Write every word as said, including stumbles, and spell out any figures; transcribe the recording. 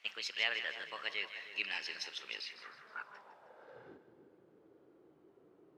In questi prima da poca gimnasia na srpskom jeziku.